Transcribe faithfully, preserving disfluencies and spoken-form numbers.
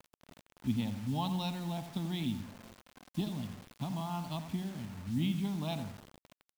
We have one letter left to read. Dylan, come on up here and read your letter.